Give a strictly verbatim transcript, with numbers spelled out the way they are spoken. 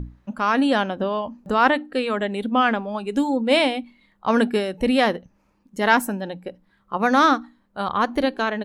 காலியானதோ துவாரகையோட நிர்மாணமோ எதுவுமே அவனுக்கு தெரியாது ஜராசந்தனுக்கு. அவனா ஆத்திரக்காரனுக்கு